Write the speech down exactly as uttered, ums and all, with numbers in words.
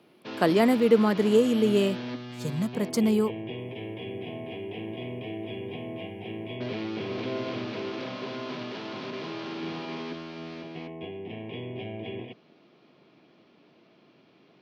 கல்யாண வீடு மாதிரியே இல்லையே, என்ன பிரச்சனையோ?